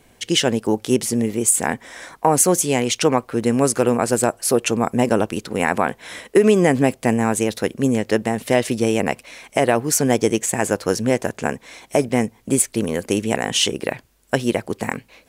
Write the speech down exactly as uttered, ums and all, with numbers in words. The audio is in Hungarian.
Kis Anikó képzőművésszel, a Szociális Csomagküldő Mozgalom, azaz a Szocsoma megalapítójával. Ő mindent megtenne azért, hogy minél többen felfigyeljenek erre a huszonegyedik századhoz méltatlan, egyben diszkriminatív jelenségre. A hírek után.